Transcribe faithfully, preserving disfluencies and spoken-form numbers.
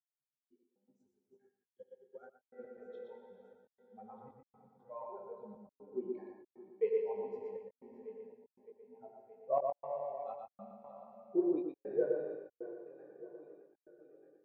หรือว่าเป็นคนชอบมาเล่าให้ฟังก็เราก็จะมาคุยกันเป็นออนไลน์ก็พูดคุยกันเรื่อง